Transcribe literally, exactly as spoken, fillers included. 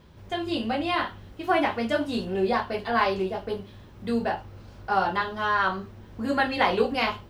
เจ้าหญิงปะเนี่ยพี่เฟิร์นอยากเป็นเจ้าหญิงหรืออยากเป็นอะไรหรืออยากเป็นดูแบบเอ่อนางงามคือมันมีหลายลุคไง